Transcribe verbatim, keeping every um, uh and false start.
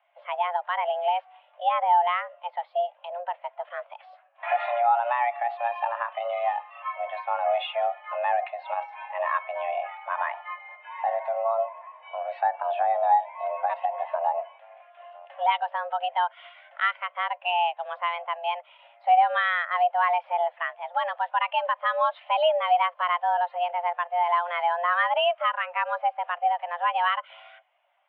ensayado para el inglés, y Areola, eso sí, en un perfecto francés. Wishing you all a Merry Christmas and a Happy New Year. We just want to wish you a Merry Christmas and a Happy New Year. Bye bye. Salut tout le monde. On vous souhaite un joyeux Noël et une bonne fête de fin d'année. Le ha costado un poquito a Hazard, que como saben también su idioma habitual es el francés. Bueno, pues por aquí empezamos. Feliz Navidad para todos los oyentes del partido de la Una de Onda Madrid. Arrancamos este partido que nos va a llevar